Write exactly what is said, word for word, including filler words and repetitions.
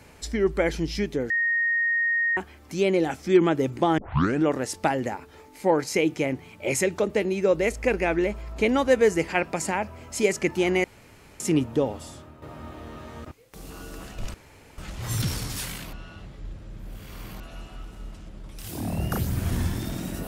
First Person Shooter tiene la firma de Bungie, lo respalda. Forsaken es el contenido descargable que no debes dejar pasar si es que tienes Destiny dos.